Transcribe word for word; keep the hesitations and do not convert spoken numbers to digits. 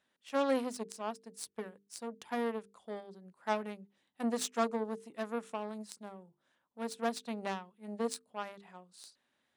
Surely his exhausted spirit, so tired of cold and crowding and the struggle with the ever-falling snow, was resting now in this quiet house.